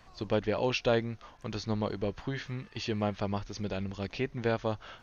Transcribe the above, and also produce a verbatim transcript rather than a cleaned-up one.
Sobald wir aussteigen und das nochmal überprüfen, ich in meinem Fall mache das mit einem Raketenwerfer,